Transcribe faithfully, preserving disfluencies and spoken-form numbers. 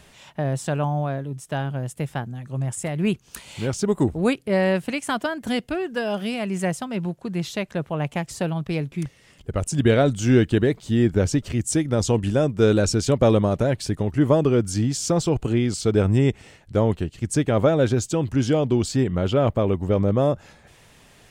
euh, selon euh, l'auditeur euh, Stéphane. Un gros merci à lui. Merci beaucoup. Oui, euh, Félix-Antoine, très peu de réalisations, mais beaucoup d'échecs là, pour la C A Q selon le P L Q. Le Parti libéral du Québec qui est assez critique dans son bilan de la session parlementaire qui s'est conclue vendredi. Sans surprise, ce dernier, donc, critique envers la gestion de plusieurs dossiers majeurs par le gouvernement.